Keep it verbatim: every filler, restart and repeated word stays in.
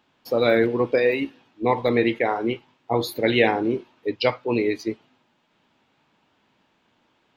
Sarà europei, nordamericani, australiani e giapponesi.